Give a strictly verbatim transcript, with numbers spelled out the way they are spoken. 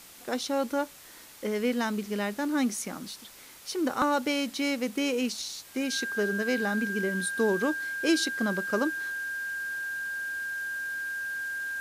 Aşağıda e, verilen bilgilerden hangisi yanlıştır? Şimdi A, B, C ve D, D şıklarında verilen bilgilerimiz doğru. E şıkkına bakalım.